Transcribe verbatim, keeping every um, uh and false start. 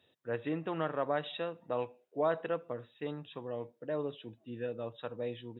Presenta una rebaixa del quatre per cent sobre el preu de sortida dels serveis ordinaris.